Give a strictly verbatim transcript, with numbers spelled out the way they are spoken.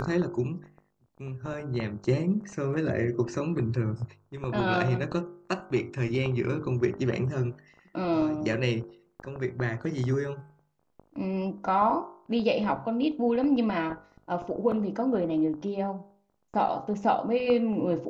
thấy là cũng ừ, hơi nhàm chán so với lại cuộc sống bình thường, nhưng mà bù lại thì Ờ, nó có tách biệt thời gian giữa công việc với bản thân. Ờ, ờ, Dạo này công việc bà có gì vui không? ừm, có đi dạy học con nít vui lắm nhưng mà ờ, phụ huynh thì có người này người kia không, sợ tôi sợ mấy người phụ